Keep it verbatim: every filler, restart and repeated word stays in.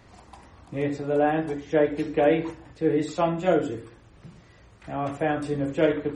near to the land which Jacob gave to his son Joseph. Now a fountain of Jacob